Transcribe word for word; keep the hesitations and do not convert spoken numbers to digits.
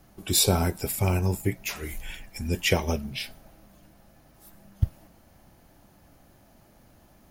would decide the final victory in the challenge.